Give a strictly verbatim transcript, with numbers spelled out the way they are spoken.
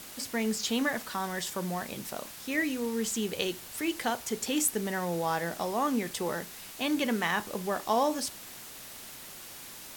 Springs Chamber of Commerce for more info. Here you will receive a free cup to taste the mineral water along your tour and get a map of where all the